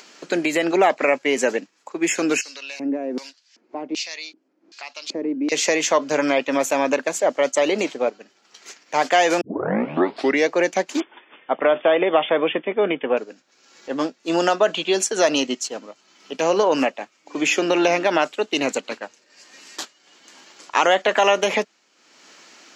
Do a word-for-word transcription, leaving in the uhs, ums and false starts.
নতুন ডিজাইনগুলো আপনারা পেয়ে যাবেন। খুবই সুন্দর সুন্দর লেহেঙ্গা এবং পাটি শাড়ি, কাতান শাড়ি, বিয়ের শাড়ি সব ধরনের আইটেম আছে আমাদের কাছে, আপনারা চাইলে নিতে পারবেন। ঢাকা এবং কোরিয়া করে থাকি, আপনারা চাইলে বাসায় বসে থেকেও নিতে পারবেন। এবং ইমো নাম্বার ডিটেলসে জানিয়ে দিচ্ছি আমরা। এটা হলো ওড়নাটা, খুবই সুন্দর লেহেঙ্গা, মাত্র তিন হাজার টাকা। আরো একটা কালার দেখা